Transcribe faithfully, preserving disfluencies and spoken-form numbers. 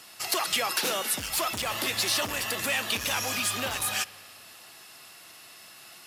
Fuck y'all clubs, fuck y'all pictures. Your Instagram get gobbled these nuts.